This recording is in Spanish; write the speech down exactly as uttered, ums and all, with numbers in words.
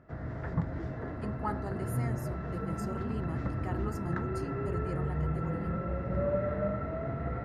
En cuanto al descenso, Defensor Lima y Carlos Manucci perdieron la categoría.